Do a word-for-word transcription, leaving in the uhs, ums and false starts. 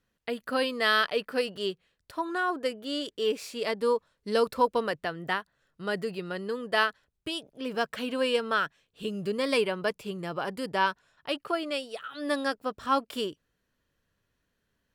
ꯑꯩꯈꯣꯏꯅ ꯑꯩꯈꯣꯏꯒꯤ ꯊꯣꯡꯅꯥꯎꯗꯒꯤ ꯑꯦ.ꯁꯤ. ꯑꯗꯨ ꯂꯧꯊꯣꯛꯄ ꯃꯇꯝꯗ ꯃꯗꯨꯒꯤ ꯃꯅꯨꯡꯗ ꯄꯤꯛꯂꯤꯕ ꯈꯩꯔꯣꯏ ꯑꯃ ꯍꯤꯡꯗꯨꯅ ꯂꯩꯔꯝꯕ ꯊꯦꯡꯅꯕ ꯑꯗꯨꯗ ꯑꯩꯈꯣꯏꯅ ꯌꯥꯝꯅ ꯉꯛꯄ ꯐꯥꯎꯈꯤ ꯫